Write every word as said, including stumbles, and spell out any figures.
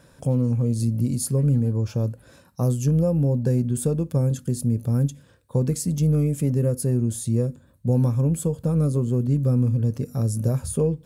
қонунҳои зидди исломӣ мебошад. аз ҷумла моддаи дусаду панҷ қисми панҷ кодекси ҷиноии Федератсияи Русия бо маҳрум сохтан аз озодӣ ба муҳлати аз даҳ сол